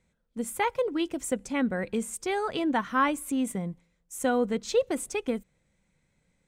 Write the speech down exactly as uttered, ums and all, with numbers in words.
The second week of September is still in the high season, so the cheapest tickets